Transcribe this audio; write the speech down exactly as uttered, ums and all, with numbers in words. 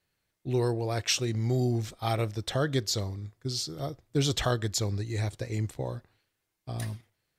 lure will actually move out of the target zone, because uh, there's a target zone that you have to aim for. Um,